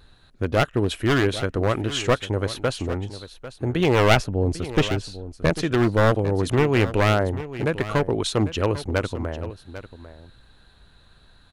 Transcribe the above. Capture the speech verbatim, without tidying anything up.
The doctor was furious at the wanton destruction of his specimens, and being irascible and suspicious, fancied the revolver was merely a blind, and had to culprit with some jealous medical man.